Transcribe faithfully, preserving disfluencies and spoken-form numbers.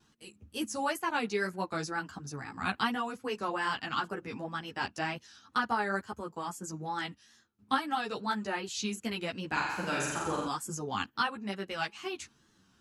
it's always that idea of what goes around comes around, right? I know if we go out and I've got a bit more money that day, I buy her a couple of glasses of wine, I know that one day she's going to get me back for those couple of glasses of wine. I would never be like, hey,